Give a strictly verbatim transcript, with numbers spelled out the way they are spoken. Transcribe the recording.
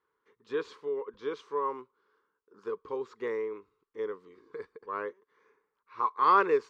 just for just from the post game interview, right? How honest